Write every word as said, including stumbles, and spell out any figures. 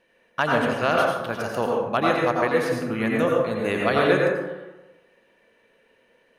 Años atrás rechazó varios papeles incluyendo el de Violet